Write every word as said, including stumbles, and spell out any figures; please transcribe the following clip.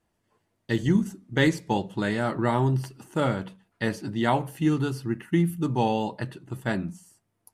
A youth baseball player rounds third as the outfielders retrieve the ball at the fence.